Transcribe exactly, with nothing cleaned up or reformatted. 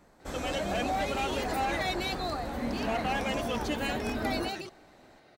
तो मैंने घर में बना देखा है, माताएं बहनें सुरक्षित है।